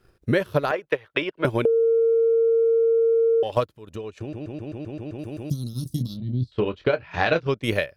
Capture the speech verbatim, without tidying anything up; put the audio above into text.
मैं खलाई तहकीक में होने बहुत पुरजोश हूँ। के बारे में सोचकर हैरत होती है।